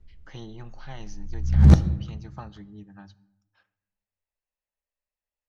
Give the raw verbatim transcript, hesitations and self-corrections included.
可以用筷子就夹起一片就放嘴里的那种。